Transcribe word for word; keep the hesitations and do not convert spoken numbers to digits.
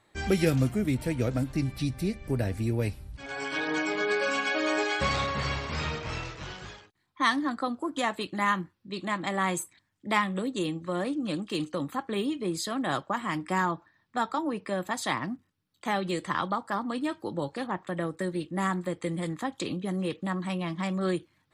Bây giờ mời quý vị theo dõi bản tin chi tiết của đài vê o a. Hãng hàng không quốc gia Việt Nam, Vietnam Airlines, đang đối diện với những kiện tụng pháp lý vì số nợ quá hạn cao và có nguy cơ phá sản. Theo dự thảo báo cáo mới nhất của Bộ Kế hoạch và Đầu tư Việt Nam về tình hình phát triển doanh nghiệp năm hai không hai không,